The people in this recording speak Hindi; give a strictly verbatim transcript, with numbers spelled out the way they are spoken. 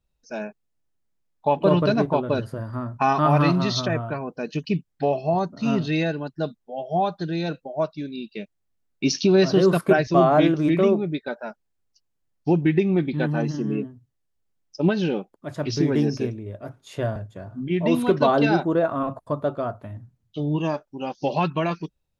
सा है, कॉपर होता कॉपर है ना, के कलर कॉपर। जैसा है, हाँ। हाँ, हाँ हाँ हाँ ऑरेंजिश हाँ टाइप हाँ। का होता है, जो कि बहुत ही हाँ रेयर, मतलब बहुत रेयर, बहुत यूनिक है। इसकी वजह से अरे उसका उसके प्राइस, वो बाल बिड, भी तो। बिडिंग में बिका था। वो बिडिंग में बिका हम्म था हम्म हम्म इसीलिए, हम्म। समझ रहे हो, अच्छा इसी वजह ब्रीडिंग के से। लिए, अच्छा अच्छा। और बिडिंग उसके मतलब बाल भी क्या, पूरे आंखों तक आते हैं। पूरा पूरा बहुत बड़ा कुत्ता